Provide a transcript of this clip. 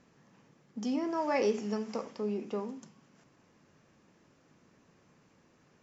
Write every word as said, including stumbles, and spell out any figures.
do you know where is Lengkok Tujoh